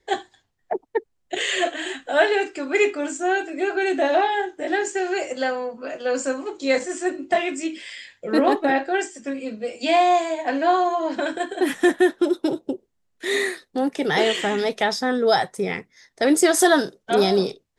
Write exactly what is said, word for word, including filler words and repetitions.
قبل ما تكملي كورسات وكده كل ده، آه، ده لو سابق لو لو سابوكي اساسا تاخدي ربع كورس تبقي ب... ياه الله. ممكن، ايوه فاهمك عشان الوقت يعني. طب انتي مثلا اه. يعني